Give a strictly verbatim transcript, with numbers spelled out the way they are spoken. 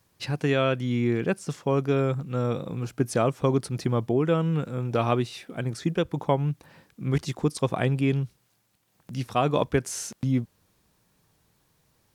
Ich hatte ja die letzte Folge eine ähm, Spezialfolge zum Thema Bouldern. Ähm, da habe ich einiges Feedback bekommen. Möchte ich kurz darauf eingehen. Die Frage, ob jetzt die